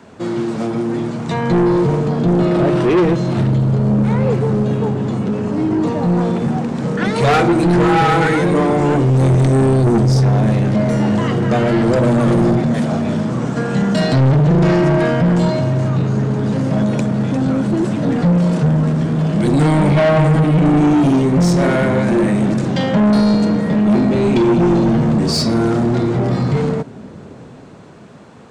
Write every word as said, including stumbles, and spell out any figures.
Like this. Got me crying on the hillside about love. With no harmony inside, you made the sound.